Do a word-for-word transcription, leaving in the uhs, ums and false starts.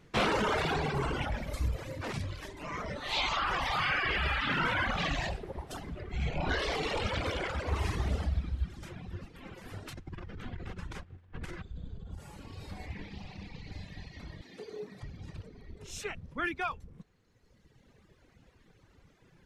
Shit! Where'd he go?